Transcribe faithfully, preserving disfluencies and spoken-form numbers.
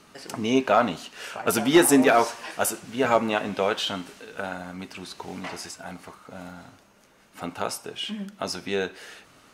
Also nee, gar nicht. Also wir sind ja auch, also wir haben ja in Deutschland äh, mit Rusconi, das ist einfach äh, fantastisch. Mhm. Also wir,